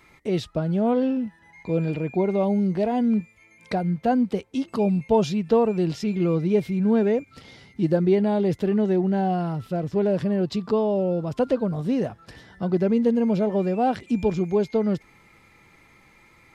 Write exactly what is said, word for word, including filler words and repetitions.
español con el recuerdo a un gran cantante y compositor del siglo diecinueve y también al estreno de una zarzuela de género chico bastante conocida, aunque también tendremos algo de Bach y por supuesto nuestro